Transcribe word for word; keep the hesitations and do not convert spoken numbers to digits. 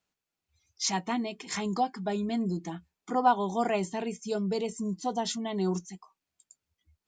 Satanek Jainkoak baimenduta, proba gogorra ezarri zion bere zintzotasuna neurtzeko.